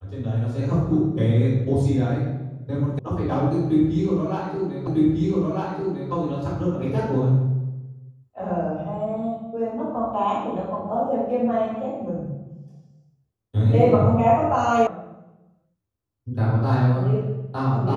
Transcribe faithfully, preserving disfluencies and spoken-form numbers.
trên đấy nó sẽ hấp thụ cái oxy đấy, nên nó phải đóng cái tuyến khí của nó lại chứ, nếu tuyến khí của nó lại chứ, nếu không thì nó sặc nước là cái cắt rồi. Ờ ha, quên mất con cá thì nó còn có thêm cái mang khác mình. Ê mà con cá có tai. Con cá có tai không? Tao không